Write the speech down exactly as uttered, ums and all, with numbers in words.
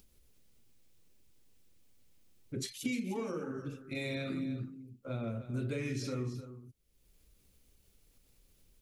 It's a key word in uh, the days of